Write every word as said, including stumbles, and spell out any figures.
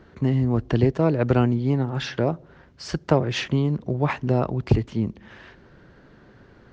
اثنين والثلاثة. العبرانيين عشرة ستة وعشرين وواحدة وثلاثين.